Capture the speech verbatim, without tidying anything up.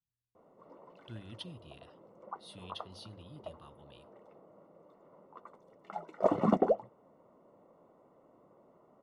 对于这点，许晨心里一点把握没有。